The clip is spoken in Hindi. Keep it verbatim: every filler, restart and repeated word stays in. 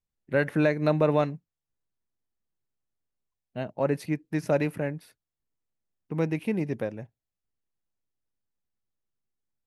रेड फ्लैग नंबर वन है। और इसकी इतनी सारी फ्रेंड्स तुम्हें दिखी नहीं थी पहले?